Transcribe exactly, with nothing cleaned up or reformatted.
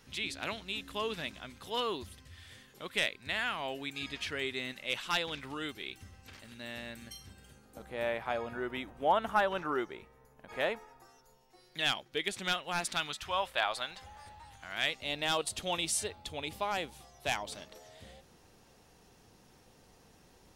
Jeez, I don't need clothing. I'm clothed. Okay, now we need to trade in a Highland Ruby. And then... Okay, Highland Ruby. One Highland Ruby. Okay. Now, biggest amount last time was twelve thousand. Alright, and now it's twenty-five thousand.